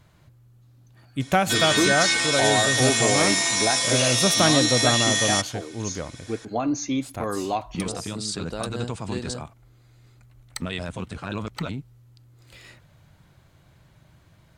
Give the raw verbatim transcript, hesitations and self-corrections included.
I ta stacja, która jest zaznaczona, zostanie dodana do naszych ulubionych stacji.